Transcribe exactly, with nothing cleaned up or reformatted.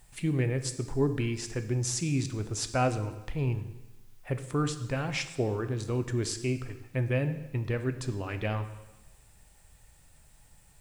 In a few minutes the poor beast had been seized with a spasm of pain, had first dashed forward as though to escape it, and then endeavored to lie down.